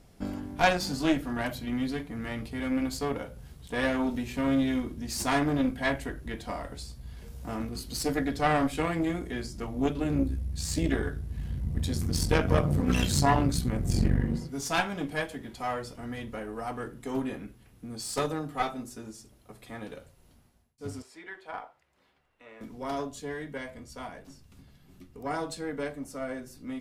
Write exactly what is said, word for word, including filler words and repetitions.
Hi, this is Lee from Rhapsody Music in Mankato, Minnesota. Today I will be showing you the Simon and Patrick guitars. Um, the specific guitar I'm showing you is the Woodland Cedar, which is the step up from their Songsmith series. The Simon and Patrick guitars are made by Robert Godin in the southern provinces of Canada. It has a cedar top and wild cherry back and sides. The wild cherry back and sides make